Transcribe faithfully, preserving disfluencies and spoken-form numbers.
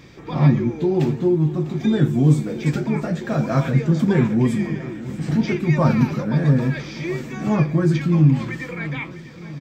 Ah, eu tô, tô, tô, tô, tô nervoso, velho. Tô até com vontade de cagar, cara. Tô muito nervoso, mano. Puta que pariu, cara. É, é uma coisa que...